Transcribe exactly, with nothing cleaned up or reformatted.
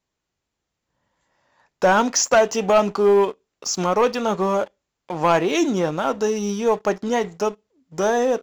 Там, кстати, банку смородиного варенья надо ее поднять до, до